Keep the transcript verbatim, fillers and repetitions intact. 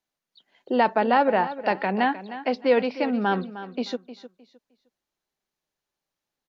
La palabra "tacaná" es de origen mam y su